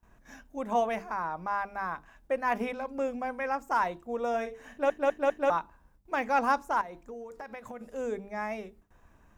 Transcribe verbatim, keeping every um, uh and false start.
กูโทรไปหามันอ่ะเป็นอาทิตย์แล้วมึงมันไม่รับสายกูเลยแล้วแล้วแล้วมันก็รับสายกูแต่เป็นคนอื่นไง